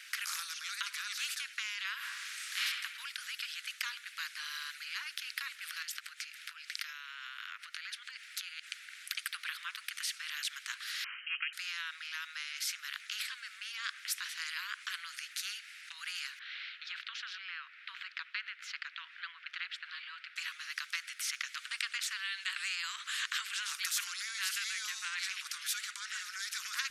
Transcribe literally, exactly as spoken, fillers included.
Ακριβώς. Από εκεί και πέρα έχετε απόλυτο δίκιο, γιατί η κάλπη πάντα μιλάει και η κάλπη βγάζει τα πολιτικά αποτελέσματα και εκ των πραγμάτων και τα συμπεράσματα για τα οποία μιλάμε σήμερα. Είχαμε μία σταθερά ανωδική πορεία. Γι' αυτό σας λέω το δεκαπέντε τοις εκατό, να μου επιτρέψετε να λέω ότι πήραμε δεκαπέντε τοις εκατό, δεκατέσσερα ενενήντα δύο, αφού σας βλέπω να το κεφάλι. Από το μισό και πάνω ευνοείται.